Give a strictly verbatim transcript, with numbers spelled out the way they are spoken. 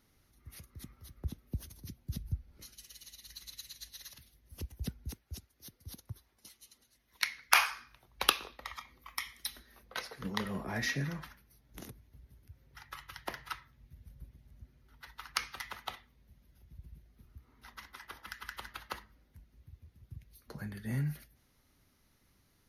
Let's get a little eyeshadow. Blend it in.